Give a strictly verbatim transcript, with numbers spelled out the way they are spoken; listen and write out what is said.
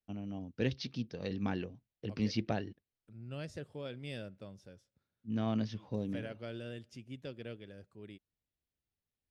No, no, no. Pero es chiquito, el malo. El okay. principal. No es el juego del miedo, entonces. No, no es el juego del miedo. Pero con lo del chiquito creo que lo descubrí.